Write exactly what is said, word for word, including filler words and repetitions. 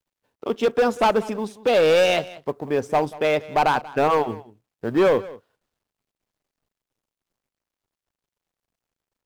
Então eu tinha pensado assim nos P F, para começar uns P F baratão, entendeu?